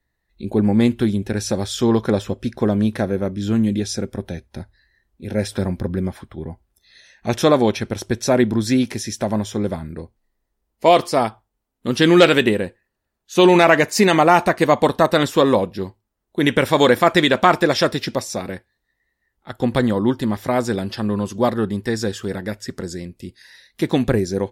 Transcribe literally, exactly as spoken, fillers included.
In quel momento gli interessava solo che la sua piccola amica aveva bisogno di essere protetta. Il resto era un problema futuro. Alzò la voce per spezzare i brusii che si stavano sollevando. «Forza! Non c'è nulla da vedere. Solo una ragazzina malata che va portata nel suo alloggio. Quindi per favore fatevi da parte e lasciateci passare». Accompagnò l'ultima frase lanciando uno sguardo d'intesa ai suoi ragazzi presenti, che compresero